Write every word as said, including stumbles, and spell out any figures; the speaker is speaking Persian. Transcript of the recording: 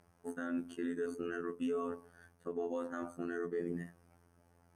گفتن کلید خونه رو بیار تا بابات هم خونه رو ببینه.